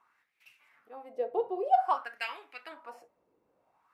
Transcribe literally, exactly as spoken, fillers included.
Он видео, папа уехал, тогда он потом пос...